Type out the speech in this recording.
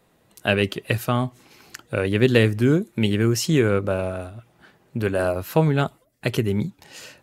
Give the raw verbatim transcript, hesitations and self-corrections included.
avec F un, il euh, y avait de la F deux, mais il y avait aussi euh, bah, de la Formule un Academy.